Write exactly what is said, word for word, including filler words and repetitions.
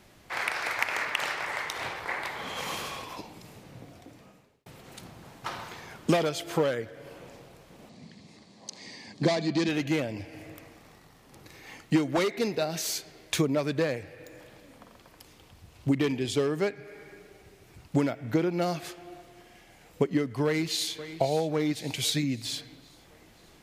Let us pray. God, you did it again. You awakened us to another day. We didn't deserve it. We're not good enough. But your grace always intercedes.